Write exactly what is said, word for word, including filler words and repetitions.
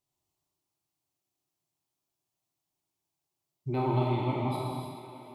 لا والله بره مصر.